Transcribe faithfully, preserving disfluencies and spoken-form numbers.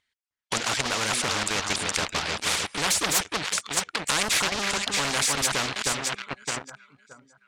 Und auch immer dafür haben wir dich mit dabei. Lass uns, lass uns einfach und lass uns dann, dann